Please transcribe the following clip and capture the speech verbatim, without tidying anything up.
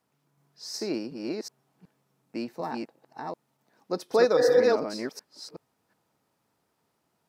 C, B flat. Let's play those three notes.